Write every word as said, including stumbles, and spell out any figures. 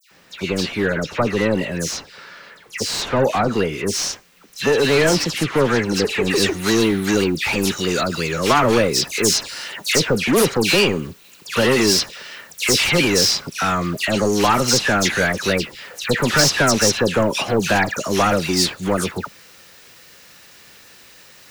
I go in here and I plug it in, and it's it's so ugly. It's the, the N sixty-four version of this game is really, really painfully ugly in a lot of ways. It's it's a beautiful game, but it is it's hideous, um, and a lot of the soundtrack, like the compressed sounds, I said, don't hold back a lot of these wonderful